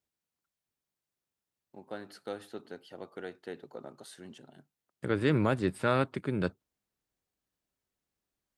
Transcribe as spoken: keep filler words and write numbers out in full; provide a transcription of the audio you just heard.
お金使う人ってキャバクラ行ったりとかなんかするんじゃないの？だから全部マジで繋がってくんだ。